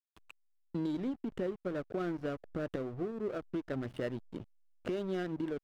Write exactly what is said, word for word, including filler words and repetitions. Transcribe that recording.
Ni lipi taifa la kwanza kupata uhuru Afrika Mashariki? Kenya ndilo